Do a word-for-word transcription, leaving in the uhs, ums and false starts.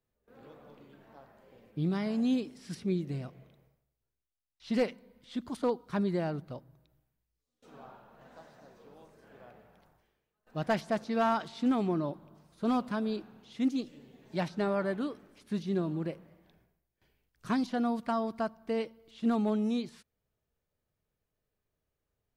御前に進み出よ。知れ、主こそ神であると。私たちは主のもの、その民、主に養われる羊の群れ。感謝の歌を歌って主の門に